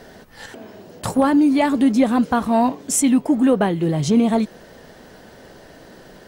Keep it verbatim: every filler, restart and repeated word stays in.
trois milliards de dirhams par an, c'est le coût global de la Généralité.